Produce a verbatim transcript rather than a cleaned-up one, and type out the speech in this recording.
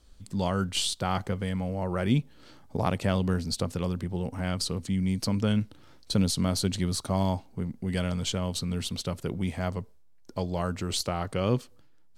large stock of ammo already, a lot of calibers and stuff that other people don't have. So if you need something, send us a message, give us a call. We we got it on the shelves, and there's some stuff that we have a, a larger stock of